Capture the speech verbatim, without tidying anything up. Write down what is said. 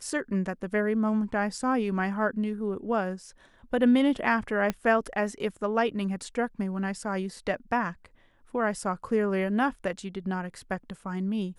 certain that the very moment I saw you my heart knew who it was, but a minute after I felt as if the lightning had struck me when I saw you step back, for I saw clearly enough that you did not expect to find me,